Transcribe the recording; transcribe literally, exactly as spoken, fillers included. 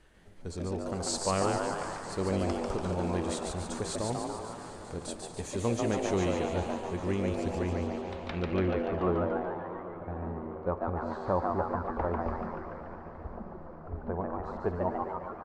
There's a little kind of spiral, so when you put them on, they just kind of twist on. But if, as long as you make sure you get the, the green with the green and the blue with the blue, um, they'll kind of self-lock into place. They won't keep spinning off.